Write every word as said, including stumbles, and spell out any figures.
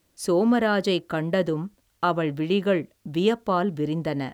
சோமராஜைக் கண்டதும் அவள் விழிகள் வியப்பால் விரிந்தன.